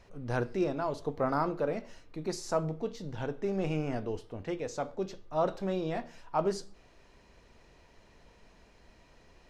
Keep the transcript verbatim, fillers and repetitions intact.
धरती है ना उसको प्रणाम करें, क्योंकि सब कुछ धरती में ही है दोस्तों, ठीक है, सब कुछ अर्थ में ही है। अब इस